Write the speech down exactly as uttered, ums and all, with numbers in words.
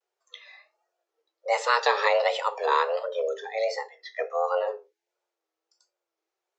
Der Vater Heinrich Opladen und die Mutter Elisabeth, geb.